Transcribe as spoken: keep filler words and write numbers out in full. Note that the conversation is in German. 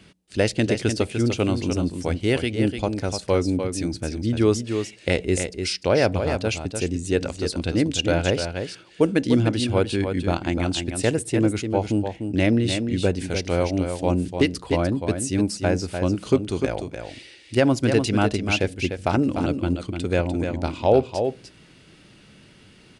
Vielleicht kennt ihr Christoph Jun schon aus unseren vorherigen Podcast-Folgen bzw. Videos. Er ist Steuerberater, spezialisiert auf das Unternehmenssteuerrecht. Und mit ihm habe ich heute über ein ganz spezielles Thema gesprochen, nämlich über die Versteuerung von Bitcoin bzw. von Kryptowährungen. Wir haben uns mit der Thematik beschäftigt, wann und ob man Kryptowährungen überhaupt